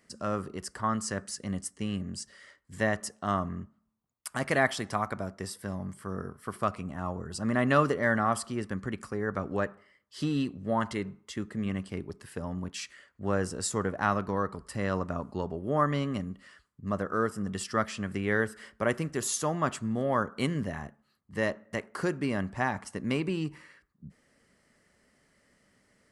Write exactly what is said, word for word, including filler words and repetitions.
of its concepts and its themes that um, I could actually talk about this film for, for fucking hours. I mean, I know that Aronofsky has been pretty clear about what he wanted to communicate with the film, which was a sort of allegorical tale about global warming and Mother Earth and the destruction of the Earth. But I think there's so much more in that that that could be unpacked, that maybe